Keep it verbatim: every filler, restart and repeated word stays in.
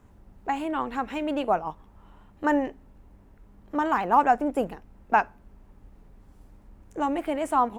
ไปให้น้องทำให้ไม่ดีกว่าหรอมันมันหลายรอบแล้วจริงๆอะแบบเราไม่เคยได้ซ้อม